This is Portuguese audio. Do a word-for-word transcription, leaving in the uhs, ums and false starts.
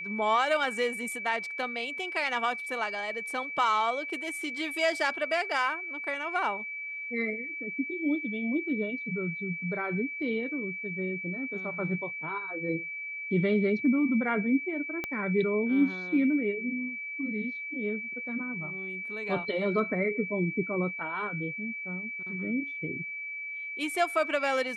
moram, às vezes, em cidade que também tem carnaval, tipo, sei lá, a galera de São Paulo que decide viajar para B H no carnaval. É, aqui tem muito, vem muita gente do, do Brasil inteiro, você vê, assim, né? O pessoal uhum. faz reportagem, e vem gente do, do Brasil inteiro para cá, virou um uhum. destino mesmo, turístico mesmo para carnaval. Muito legal. Hotéis, hotéis ficam, ficam lotados, né? Então, uhum. bem cheio. E se eu for para Belo Horizonte?